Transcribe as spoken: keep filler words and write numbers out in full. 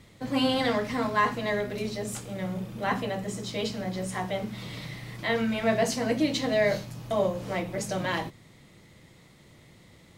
Playing and we're kind of laughing. Everybody's just, you know, laughing at the situation that just happened. And me and my best friend look at each other. Oh, like we're still mad.